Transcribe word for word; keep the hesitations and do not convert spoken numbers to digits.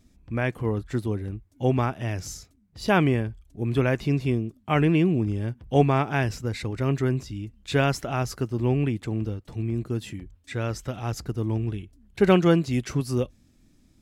Macro 制作人 Omar S。 下面我们就来听听二零零五年 Omar S 的首张专辑 Just Ask the Lonely 中的同名歌曲 Just Ask the Lonely。 这张专辑出自